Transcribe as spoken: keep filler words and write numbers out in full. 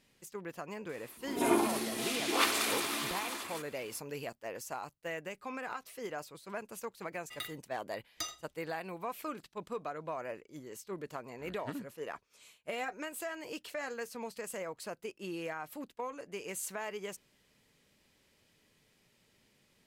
I Storbritannien då är det fyra dagar redan. Bank holiday som det heter. Så att eh, det kommer att firas och så väntas det också vara ganska fint väder. Så att det lär nog vara fullt på pubbar och barer i Storbritannien idag för att fira. Eh, men sen ikväll så måste jag säga också att det är fotboll. Det är Sveriges